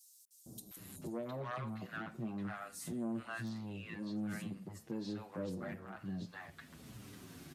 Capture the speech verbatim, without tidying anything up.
The world cannot be crowned unless he is raised with the silver spread around his neck.